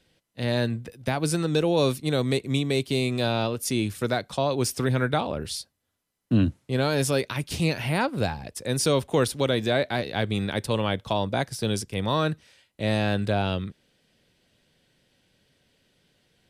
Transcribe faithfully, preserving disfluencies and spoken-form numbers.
And that was in the middle of, you know, ma- me making, uh, let's see, for that call, it was three hundred dollars. Mm. You know, and it's like, I can't have that. And so, of course, what I did, I, I mean, I told him I'd call him back as soon as it came on. And um,